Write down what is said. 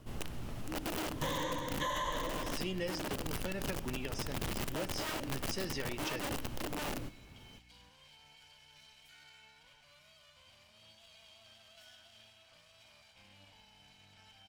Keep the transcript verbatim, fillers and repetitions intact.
Zzin-as-d ufan afagun yeɣsan deg tedmat, netta ziɣ yečča-t.